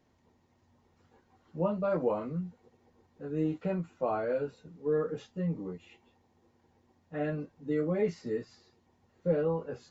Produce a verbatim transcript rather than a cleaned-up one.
One by one, the campfires were extinguished, and the oasis fell as